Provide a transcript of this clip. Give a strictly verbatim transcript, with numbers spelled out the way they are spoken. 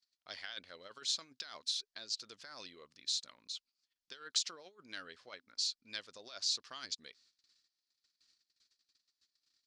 I had, however, some doubts as to the value of these stones. Their extraordinary whiteness nevertheless surprised me.